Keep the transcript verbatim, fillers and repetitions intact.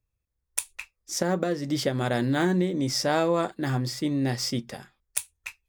Saba zidisha mara nane ni sawa na hamsini na sita.